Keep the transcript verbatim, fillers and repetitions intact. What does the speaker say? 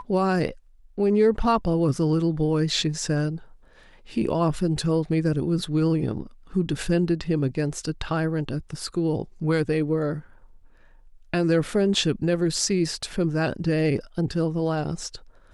Why, when your papa was a little boy, she said, he often told me that it was William who defended him against a tyrant at the school where they were, and their friendship never ceased from that day until the last.